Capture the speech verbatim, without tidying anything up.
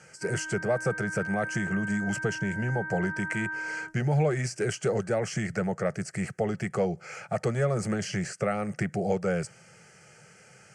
ešte dvadsať tridsať mladších ľudí úspešných mimo politiky, by mohlo ísť ešte o ďalších demokratických politikov. A to nielen z menších strán typu ó dé es.